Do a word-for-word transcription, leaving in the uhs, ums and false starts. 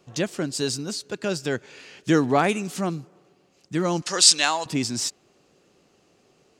differences, and this is because they're they're writing from their own personalities and